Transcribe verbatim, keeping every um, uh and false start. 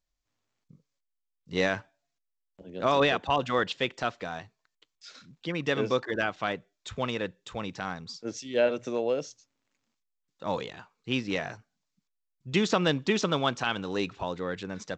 Yeah. Oh, yeah, Paul George, fake tough guy. Give me Devin Booker that fight twenty out of twenty times. Is he added to the list? Oh, yeah. He's, yeah. Do something do something one time in the league, Paul George, and then step